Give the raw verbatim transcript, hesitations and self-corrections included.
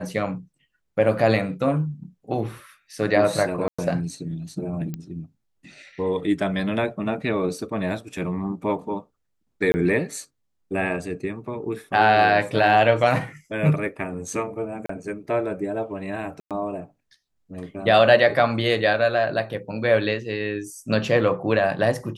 pero calentón, uff, eso ya es Uf, otra era cosa. buenísimo, eso era buenísimo. O- y también una, una que vos te ponías a escuchar un poco de Bless, la de hace tiempo, uf, marica, ya Ah, estaba, claro, cuando- pero recansón con la canción, todos los días la ponías a toda hora. y Marica, ahora ya cambié, ya ahora la, la que pongo de Bless es Noche de Locura, ¿la has escuchado?